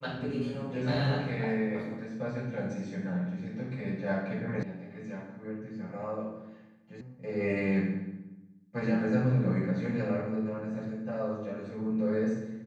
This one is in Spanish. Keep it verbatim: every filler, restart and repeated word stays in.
manteniendo Yo siento una... que es un espacio transicional. Yo siento que ya que me mencionaste que sea cubierto y cerrado, eh, pues ya empezamos en la ubicación, ya sabemos dónde van a estar sentados. Ya lo segundo es